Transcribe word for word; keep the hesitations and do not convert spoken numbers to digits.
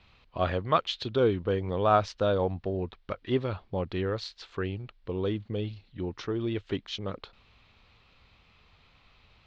I have much to do, being the last day on board, but ever, my dearest friend, believe me, your truly affectionate